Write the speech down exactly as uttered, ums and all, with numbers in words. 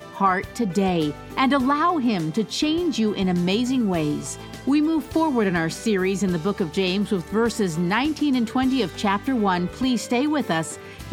heart today and allow Him to change you in amazing ways. We move forward in our series in the book of James with verses nineteen and twenty of chapter one. Please stay with us.